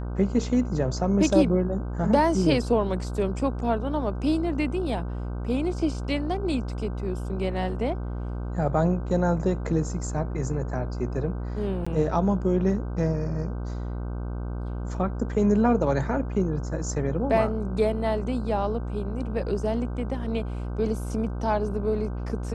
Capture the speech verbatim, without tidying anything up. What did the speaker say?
Peki şey diyeceğim, sen mesela Peki böyle Hı hı, ben şey dinliyorum. sormak istiyorum, çok pardon ama peynir dedin ya, peynir çeşitlerinden neyi tüketiyorsun genelde? Ya ben genelde klasik sert ezine tercih ederim. Eee, Hımm. ama böyle eee, farklı peynirler de var. Ya her peyniri se severim ama Ben genelde yağlı peynir ve özellikle de, hani, böyle simit tarzı, böyle kıtır